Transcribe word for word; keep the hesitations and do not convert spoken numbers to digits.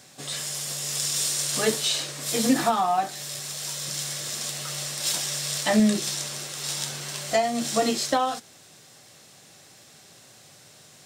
which isn't hard, and then when it starts